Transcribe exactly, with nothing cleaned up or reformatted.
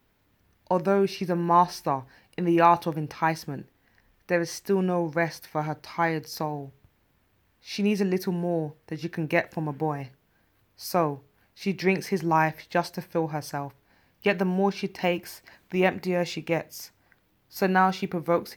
Although she's a master in the art of enticement, there is still no rest for her tired soul. She needs a little more than you can get from a boy. So, she drinks his life just to fill herself, yet the more she takes, the emptier she gets. So now she provokes